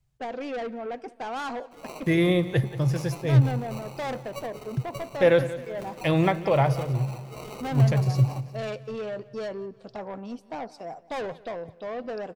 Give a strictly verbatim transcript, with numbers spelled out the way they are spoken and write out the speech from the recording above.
está arriba y no la que está abajo. Sí, entonces este... No, no, no, no, torpe, torpe, un poco torpe. Pero es, es un actorazo, ¿no? No, no, muchachos. No, no, no. Eh, y, el, y el protagonista, o sea, todos, todos, todos de verdad.